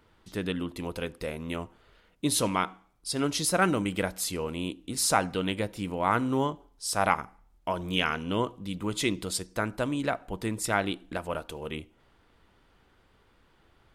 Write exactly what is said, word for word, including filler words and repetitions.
dell'ultimo trentennio. Insomma, se non ci saranno migrazioni, il saldo negativo annuo sarà ogni anno di duecentosettantamila potenziali lavoratori.